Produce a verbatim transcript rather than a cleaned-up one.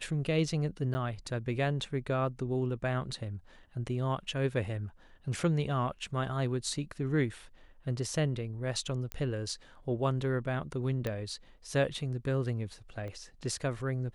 From gazing at the knight I began to regard the wall about him, and the arch over him, and from the arch my eye would seek the roof, and descending rest on the pillars, or wander about the windows, searching the building of the place, discovering the